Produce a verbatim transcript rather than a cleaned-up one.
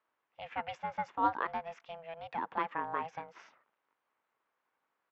If your businesses fall under this scheme, you need to apply for a license.